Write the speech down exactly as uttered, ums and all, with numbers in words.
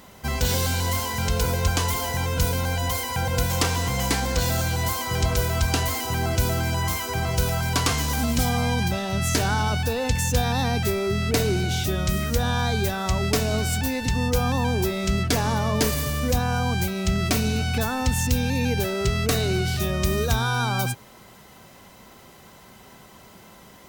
Moments of exaggeration, dry our wells with growing doubt, drowning reconsideration, lost